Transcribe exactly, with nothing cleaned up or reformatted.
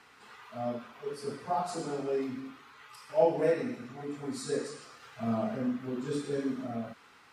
Uh, it's approximately already in twenty twenty-six, uh, and we're just in uh,